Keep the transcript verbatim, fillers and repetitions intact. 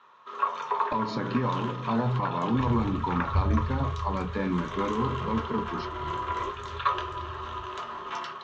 El sequiol agafava una blancor metàl·lica a la tènue claror del crepuscle.